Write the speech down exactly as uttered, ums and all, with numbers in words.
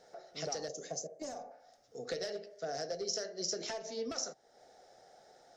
حتى لا تحاسب بها. وكذلك فهذا ليس ليس الحال في مصر.